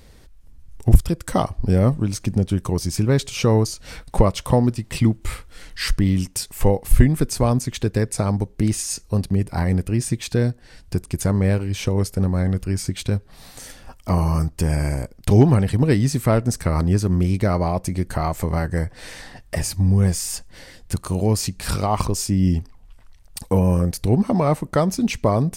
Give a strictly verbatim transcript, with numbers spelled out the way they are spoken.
Auftritt gehabt, ja, weil es gibt natürlich große Silvestershows. Quatsch Comedy Club spielt vom fünfundzwanzigsten Dezember bis und mit einunddreißigsten Dort gibt es auch mehrere Shows dann am einunddreißigsten Und äh, darum habe ich immer ein easy Verhältnis gehabt, nie so mega Erwartungen gehabt, von wegen, es muss der grosse Kracher sein. Und darum haben wir einfach ganz entspannt